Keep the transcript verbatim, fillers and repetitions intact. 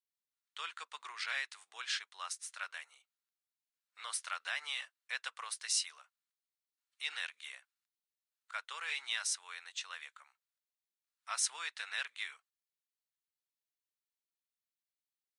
только погружает в больший пласт страданий. Но страдание – это просто сила, энергия, которая не освоена человеком. Освоит энергию